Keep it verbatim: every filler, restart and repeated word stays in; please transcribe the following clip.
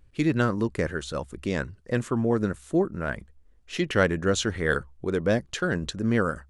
He did not look at herself again, and for more than a fortnight she tried to dress her hair with her back turned to the mirror.